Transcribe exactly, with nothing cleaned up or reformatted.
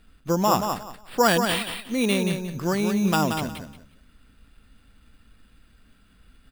Vermont, French, meaning green mountain.